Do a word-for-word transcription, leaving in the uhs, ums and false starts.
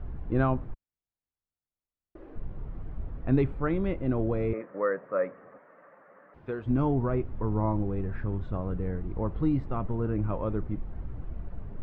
you know, and they frame it in a way where it's like, there's no right or wrong way to show solidarity, or please stop belittling how other people